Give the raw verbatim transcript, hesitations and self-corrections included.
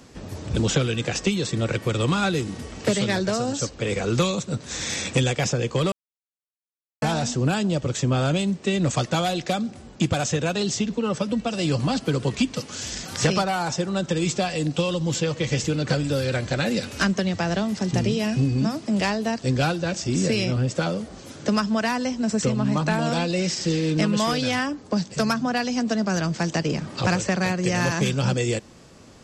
el Museo León y Castillo, si no recuerdo mal, en Pérez Galdós, Pérez Galdós, en la Casa de Colón, hace un año aproximadamente. Nos faltaba el Camp, y para cerrar el círculo nos falta un par de ellos más, pero poquito, ya sí. para hacer una entrevista en todos los museos que gestiona el Cabildo de Gran Canaria. Antonio Padrón faltaría, mm-hmm. ¿no? En Galdar. En Galdar, sí, sí. ahí hemos estado. Tomás Morales, no sé si Tomás hemos estado. Morales, eh, no en Moya, suena. Pues Tomás Morales y Antonio Padrón faltaría, ah, para pues, cerrar ya. Que irnos a mediar.